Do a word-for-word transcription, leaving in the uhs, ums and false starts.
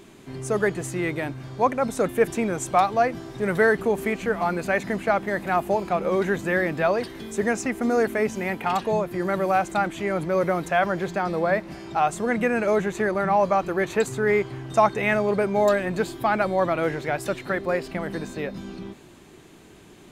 So great to see you again. Welcome to episode fifteen of The Spotlight. Doing a very cool feature on this ice cream shop here in Canal Fulton called Ozer's Dairy and Deli. So you're going to see a familiar face in Ann Conkle. If you remember last time, she owns Miller Doan Tavern just down the way. Uh, so we're going to get into Ozer's here, learn all about the rich history, talk to Ann a little bit more, and just find out more about Ozer's, guys. Such a great place. Can't wait for you to see it.